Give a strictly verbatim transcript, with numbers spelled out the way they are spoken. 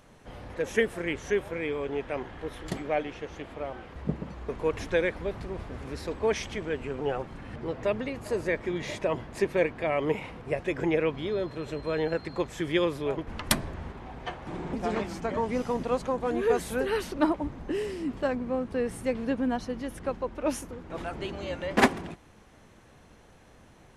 Te szyfry, szyfry, oni tam posługiwali się szyframi. Około czterech metrów wysokości będzie miał. No tablicę z jakimiś tam cyferkami. Ja tego nie robiłem, proszę Pani, ja tylko przywiozłem. Widzę, że z taką wielką troską Pani patrzy? Straszną. Tak, bo to jest jak gdyby nasze dziecko po prostu. Dobra, zdejmujemy.